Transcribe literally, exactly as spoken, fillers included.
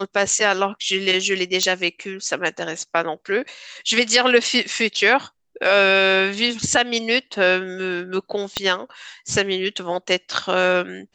le passé alors que je l'ai, je l'ai déjà vécu, ça m'intéresse pas non plus. Je vais dire le fu- futur. Euh, vivre cinq minutes euh, me, me convient. Cinq minutes vont être euh,